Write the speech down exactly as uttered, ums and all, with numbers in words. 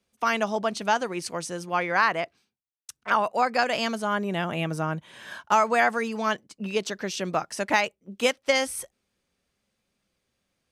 find a whole bunch of other resources while you're at it. Or, or go to Amazon, you know, Amazon, or wherever you want, you get your Christian books, okay? Get this